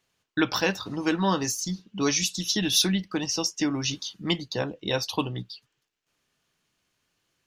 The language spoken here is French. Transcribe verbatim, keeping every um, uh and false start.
Le prêtre, nouvellement investi, doit justifier de solides connaissances théologiques, médicales et astronomiques.